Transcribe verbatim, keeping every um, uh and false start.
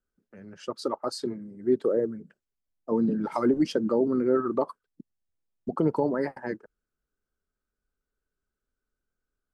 يعني الشخص لو حس إن بيته آمن، أو إن اللي حواليه بيشجعوه من غير ضغط، ممكن يقاوم أي حاجة.